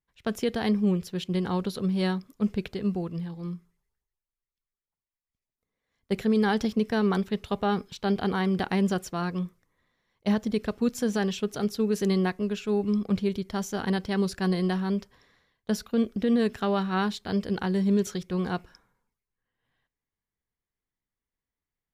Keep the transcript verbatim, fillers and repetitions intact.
spazierte ein Huhn zwischen den Autos umher und pickte im Boden herum. Der Kriminaltechniker Manfred Tropper stand an einem der Einsatzwagen. Er hatte die Kapuze seines Schutzanzuges in den Nacken geschoben und hielt die Tasse einer Thermoskanne in der Hand. Das dünne graue Haar stand in alle Himmelsrichtungen ab.